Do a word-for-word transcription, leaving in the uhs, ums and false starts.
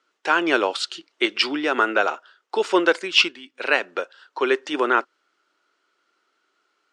Tania Loschi e Giulia Mandalà, cofondatrici di R E B, collettivo nato